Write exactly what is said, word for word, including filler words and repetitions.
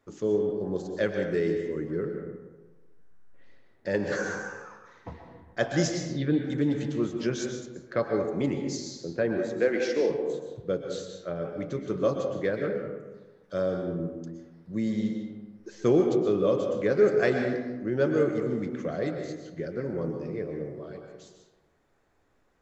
the phone almost every day for a year. And at least even, even if it was just a couple of minutes, sometimes it was very short, but uh, we talked a lot together. Um, we thought a lot together. I remember even we cried together one day, I don't know why.